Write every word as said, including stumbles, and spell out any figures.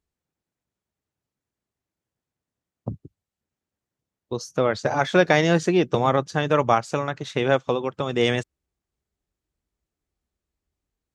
বুঝতে পারছি। আসলে কাহিনী হয়েছে কি, তোমার হচ্ছে আমি ধরো বার্সেলোনাকে সেইভাবে ফলো করতাম ওই এম এস